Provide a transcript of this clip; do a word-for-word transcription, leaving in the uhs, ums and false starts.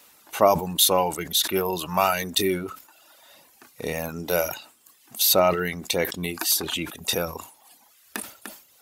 problem-solving skills of mine too, and uh, soldering techniques, as you can tell.